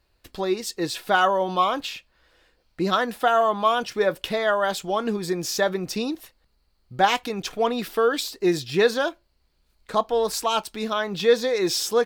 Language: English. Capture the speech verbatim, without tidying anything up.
place is Pharoah Monch. Behind Pharoah Monch, we have K R S One, who's in seventeenth. Back in twenty-first is Jizza. Couple of slots behind Jizza is Slick